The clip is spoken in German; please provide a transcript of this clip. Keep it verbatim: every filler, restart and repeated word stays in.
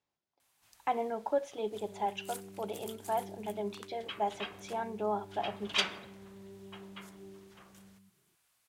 Eine nur kurzlebige Zeitschrift wurde ebenfalls unter dem Titel La Section d'Or veröffentlicht.